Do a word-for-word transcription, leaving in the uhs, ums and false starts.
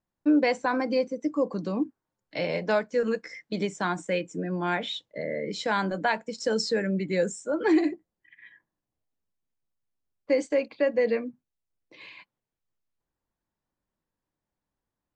Beslenme diyetetik okudum. E, dört yıllık bir lisans eğitimim var. E, şu anda da aktif çalışıyorum biliyorsun. Teşekkür ederim.